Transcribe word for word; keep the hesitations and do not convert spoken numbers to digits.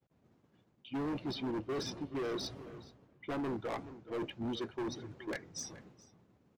During his university years, Plamondon wrote musicals and plays.